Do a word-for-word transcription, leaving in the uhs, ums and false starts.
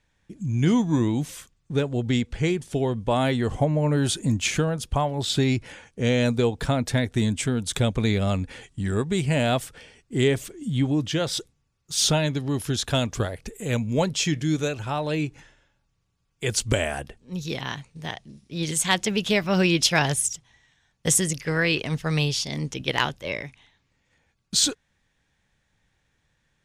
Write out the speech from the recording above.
new roof that will be paid for by your homeowner's insurance policy, and they'll contact the insurance company on your behalf if you will just sign the roofer's contract. And once you do that, Holly, it's bad. Yeah, that you just have to be careful who you trust. This is great information to get out there. So,